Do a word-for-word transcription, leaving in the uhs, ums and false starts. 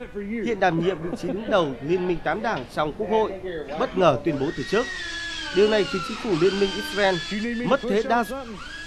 hiện đảm nhiệm vị trí đứng đầu Liên minh tám đảng trong Quốc hội, bất ngờ tuyên bố từ chức. Điều này khiến chính phủ Liên minh Israel mất thế đa